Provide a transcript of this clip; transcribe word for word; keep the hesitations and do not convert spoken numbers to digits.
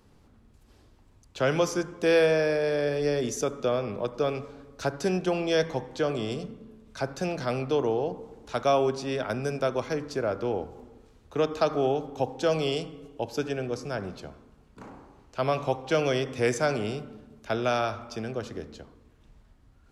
젊었을 때에 있었던 어떤 같은 종류의 걱정이 같은 강도로 다가오지 않는다고 할지라도 그렇다고 걱정이 없어지는 것은 아니죠. 다만 걱정의 대상이 달라지는 것이겠죠.